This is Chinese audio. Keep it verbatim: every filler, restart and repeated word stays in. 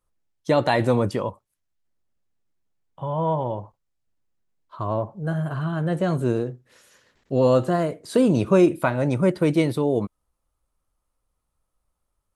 要待这么久？哦，好，那啊，那这样子，我在，所以你会反而你会推荐说我们